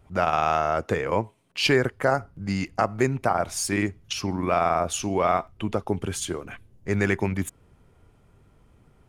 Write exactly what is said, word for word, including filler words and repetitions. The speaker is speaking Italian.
da Teo, cerca di avventarsi sulla sua tuta a compressione e nelle condizioni